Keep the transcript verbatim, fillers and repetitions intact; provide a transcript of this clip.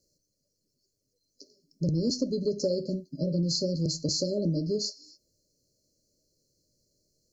De meeste biblioteken organisearje spesjale middeis